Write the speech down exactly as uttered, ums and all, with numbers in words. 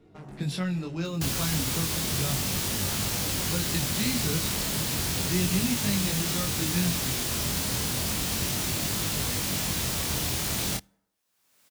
concerning the will and the plan and the purpose of God. But if Jesus did anything in his earthly ministry